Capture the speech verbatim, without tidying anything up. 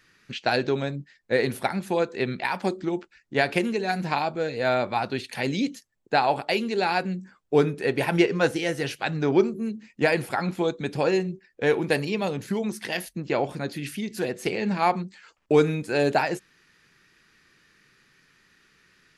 Veranstaltungen äh, in Frankfurt im Airport Club ja kennengelernt habe. Er war durch Kai Lied da auch eingeladen. Und äh, wir haben ja immer sehr, sehr spannende Runden ja in Frankfurt mit tollen äh, Unternehmern und Führungskräften, die auch natürlich viel zu erzählen haben. Und äh, da ist